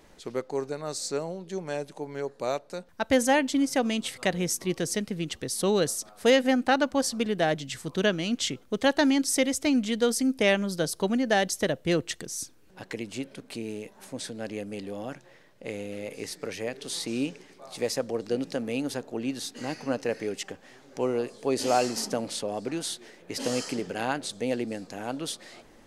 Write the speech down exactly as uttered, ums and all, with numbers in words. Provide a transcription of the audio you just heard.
sob a coordenação de um médico homeopata. Apesar de inicialmente ficar restrito a cento e vinte pessoas, foi aventada a possibilidade de, futuramente, o tratamento ser estendido aos internos das comunidades terapêuticas. Acredito que funcionaria melhor é, esse projeto se estivesse abordando também os acolhidos na comunidade terapêutica, por, pois lá eles estão sóbrios, estão equilibrados, bem alimentados.